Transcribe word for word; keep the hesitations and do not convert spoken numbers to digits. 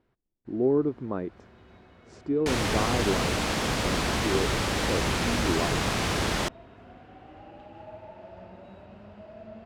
Lord of might, still in thy light and spirit of true light.